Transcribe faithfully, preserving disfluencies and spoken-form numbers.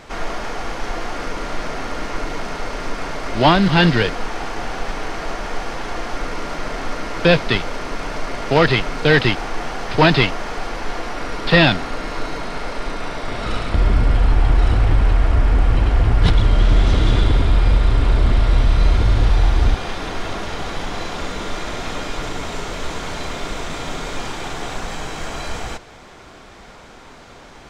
one hundred. fifty, forty, thirty, twenty, ten.